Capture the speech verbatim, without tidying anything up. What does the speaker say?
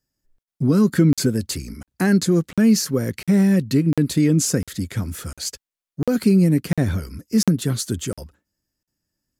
Welcome to the team and to a place where care, dignity and safety come first. Working in a care home isn't just a job.